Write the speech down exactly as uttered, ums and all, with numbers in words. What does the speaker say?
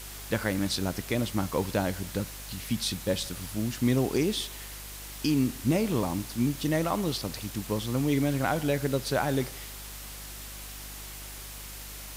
Daar ga je mensen laten kennismaken, overtuigen dat die fiets het beste vervoersmiddel is. In Nederland moet je een hele andere strategie toepassen. Dan moet je mensen gaan uitleggen dat ze eigenlijk